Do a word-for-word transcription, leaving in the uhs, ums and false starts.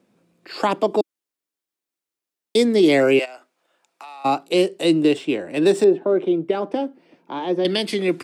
tropical in the area uh, in, in this year. And this is Hurricane Delta. Uh, as I mentioned in